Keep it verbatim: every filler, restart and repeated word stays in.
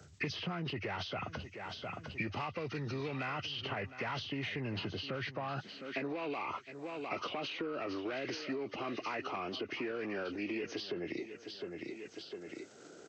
It's time to gas up. Gas up. You pop open Google Maps, type gas station into the search bar, and voila, a cluster of red fuel pump icons appear in your immediate vicinity. Vicinity. Vicinity.